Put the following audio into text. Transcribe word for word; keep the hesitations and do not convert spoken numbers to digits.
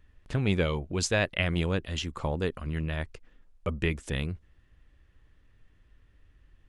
Tell me though, was that amulet, as you called it, on your neck, a big thing?